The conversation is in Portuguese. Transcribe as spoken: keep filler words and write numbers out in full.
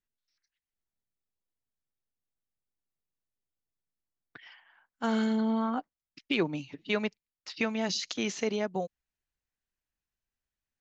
Ah, filme. Filme, filme acho que seria bom.